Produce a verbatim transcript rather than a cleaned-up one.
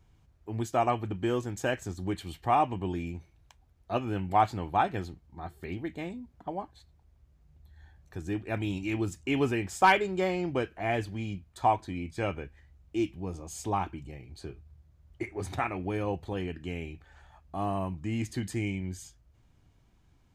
when we start off with the Bills and Texans, which was probably, other than watching the Vikings, my favorite game I watched. Because, it, I mean, it was it was an exciting game, but as we talked to each other, it was a sloppy game, too. It was not a well-played game. Um, these two teams